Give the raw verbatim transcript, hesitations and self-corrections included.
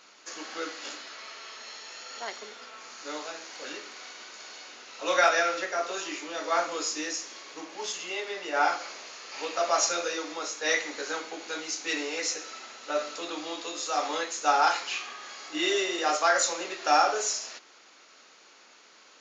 Vai, como... Não, vai, pode ir. Alô galera, no dia quatorze de junho aguardo vocês no curso de M M A. Vou estar passando aí algumas técnicas, né, um pouco da minha experiência para todo mundo, todos os amantes da arte. E as vagas são limitadas.